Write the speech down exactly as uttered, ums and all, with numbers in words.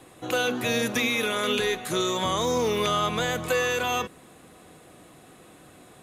तकदीरां लिखवाऊंगा मैं तेरा